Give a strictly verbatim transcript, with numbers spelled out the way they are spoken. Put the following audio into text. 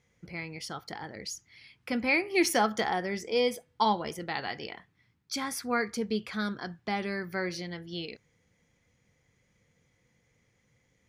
comparing yourself to others. Comparing yourself to others is always a bad idea. Just work to become a better version of you.